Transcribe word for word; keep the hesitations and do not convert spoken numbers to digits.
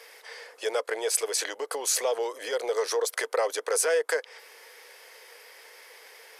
Яна прынесла Васілю Быкаву славу вернага жорсткай праўдзе празаіка